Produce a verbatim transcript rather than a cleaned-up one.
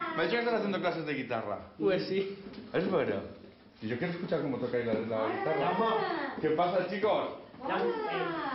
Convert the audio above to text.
Me ha dicho que están haciendo clases de guitarra. Pues sí. Es bueno. Y yo quiero escuchar cómo tocáis la, la guitarra. ¿Qué pasa, chicos?